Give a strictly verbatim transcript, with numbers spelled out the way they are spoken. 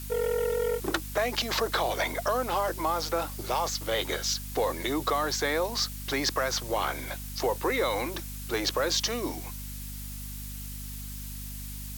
Thank you for calling Earnhardt Mazda, Las Vegas. For new car sales, please press one. For pre-owned, please press two.